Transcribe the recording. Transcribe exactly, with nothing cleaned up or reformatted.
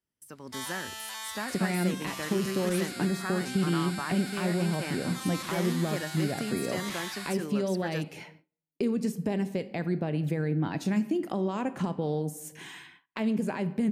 Desserts. Start Instagram at Toy Story underscore T D, and I will help you. Like, I would love to do that for you. I feel like it would just benefit everybody very much. And I think a lot of couples, I mean, because I've been